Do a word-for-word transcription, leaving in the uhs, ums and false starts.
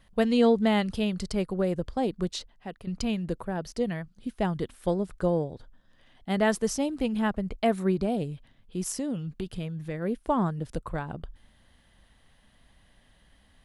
When the old man came to take away the plate which had contained the crab's dinner, he found it full of gold. And as the same thing happened every day, he soon became very fond of the crab.